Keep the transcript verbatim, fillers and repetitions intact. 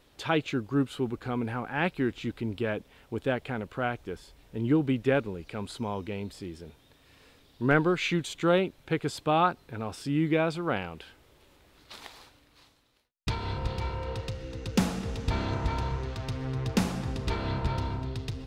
tight your groups will become and how accurate you can get with that kind of practice. And you'll be deadly come small game season. Remember, shoot straight, pick a spot, and I'll see you guys around.